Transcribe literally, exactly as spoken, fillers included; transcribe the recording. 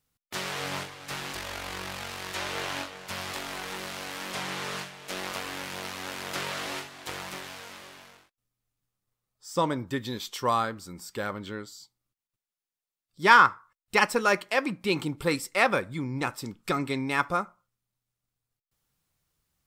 Some indigenous tribes and scavengers. Yeah, that's like every dinkin' place ever, you nuts and gunga napper.